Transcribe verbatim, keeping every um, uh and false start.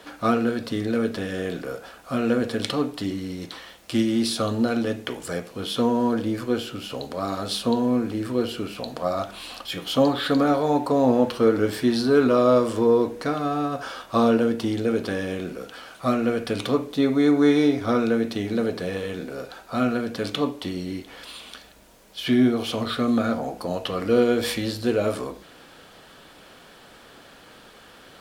Enlève-t-il, enlève-t-elle, enlève-t-elle trop petit, qui s'en allait aux vêpres, son livre sous son bras, son livre sous son bras. Sur son chemin rencontre le fils de l'avocat. Enlève-t-il, enlève-t-elle, enlève-t-elle trop petit, oui, oui, enlève-t-il, enlève-t-elle, enlève-t-elle trop petit. Sur son chemin rencontre le fils de l'avocat.